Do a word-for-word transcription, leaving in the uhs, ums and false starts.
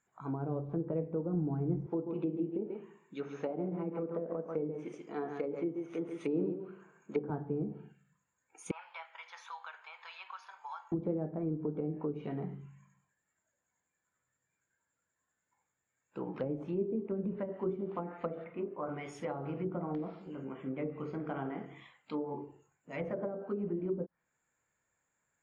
हमारा option correct होगा minus forty degree पे जो फ़ारेनहाइट होता है और सेल्सियस सेल्सियस स्केल सेम दिखाते हैं, सेम टेम्परेचर शो करते हैं। तो ये क्वेश्चन बहुत पूछा जाता है, इम्पोर्टेंट क्वेश्चन है। तो गाइस ये थे पच्चीस क्वेश्चन पार्ट फर्स्ट के, और मैं इससे आगे भी कराऊंगा, लगभग हंड्रेड क्वेश्चन कराना है। तो गाइस अगर आपको ये वीडियो